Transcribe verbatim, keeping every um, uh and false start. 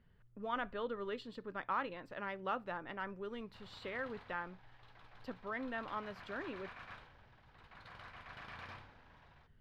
want to build a relationship with my audience, and I love them, and I'm willing to share with them to bring them on this journey with